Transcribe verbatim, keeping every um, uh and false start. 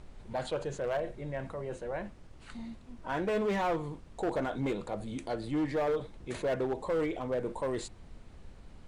That's what you say, right? Indian curry, you say, right? Mm-hmm. And then we have coconut milk as usual. If we are doing curry and we are doing curry,